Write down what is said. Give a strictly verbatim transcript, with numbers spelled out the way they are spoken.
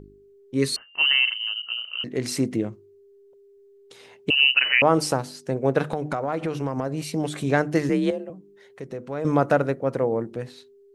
Y eso es el sitio. Y avanzas, te encuentras con caballos mamadísimos gigantes de hielo que te pueden matar de cuatro golpes.